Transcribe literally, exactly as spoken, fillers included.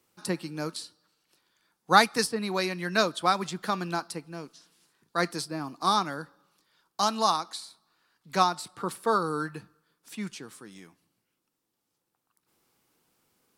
taking notes, write this anyway in your notes. Why would you come and not take notes? Write this down. Honor unlocks God's preferred future for you.